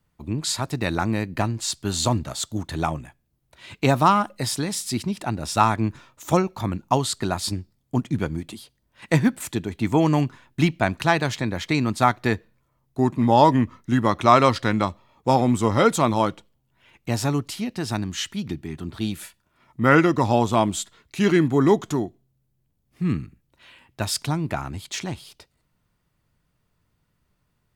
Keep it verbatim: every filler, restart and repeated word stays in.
Morgens hatte der Lange ganz besonders gute Laune. Er war, es lässt sich nicht anders sagen, vollkommen ausgelassen und übermütig. Er hüpfte durch die Wohnung, blieb beim Kleiderständer stehen und sagte: »Guten Morgen, lieber Kleiderständer. Warum so hölzern heut?« Er salutierte seinem Spiegelbild und rief: »Melde gehorsamst, Kirim Buluktu.« Hm, das klang gar nicht schlecht.